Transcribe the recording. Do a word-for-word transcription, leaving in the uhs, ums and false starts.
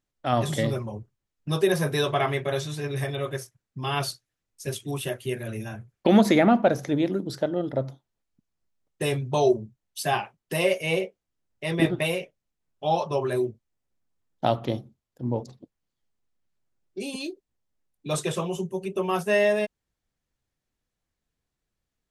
Ah, Eso es un ok. dembow. No tiene sentido para mí, pero eso es el género que es- más se escucha aquí en realidad. ¿Cómo se llama para escribirlo y buscarlo al rato? Dembow. O sea, Ujú. T E M B O W. Ah, ok. Tampoco. Y los que somos un poquito más de,